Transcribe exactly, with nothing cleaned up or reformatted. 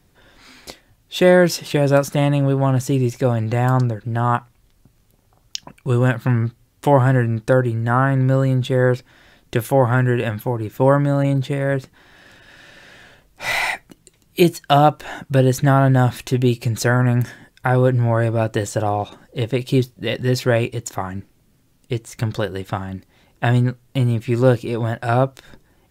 Shares, shares outstanding, we want to see these going down. They're not. We went from four hundred thirty-nine million shares to four hundred forty-four million shares. It's up, but it's not enough to be concerning. I wouldn't worry about this at all. If it keeps at this rate, it's fine. It's completely fine. I mean, and if you look, it went up,